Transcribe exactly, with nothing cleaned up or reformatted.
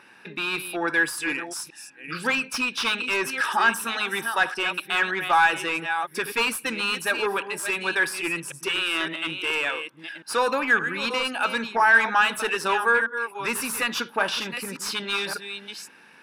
be for their students. Great teaching is constantly reflecting and revising to face the needs that we're witnessing with our students day in and day out. So although your reading of Inquiry Mindset is over, this essential question continues